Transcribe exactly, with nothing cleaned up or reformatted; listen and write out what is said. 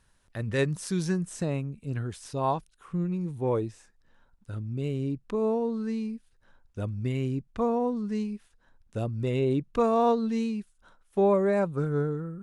And then Susan sang in her soft, crooning voice, "The maple leaf, the maple leaf, the maple leaf forever."